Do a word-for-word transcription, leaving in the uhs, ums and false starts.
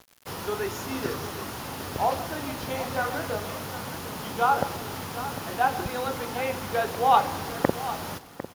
So they see this. All of a sudden you change that rhythm, you got it. And that's in the Olympic Games you guys watch.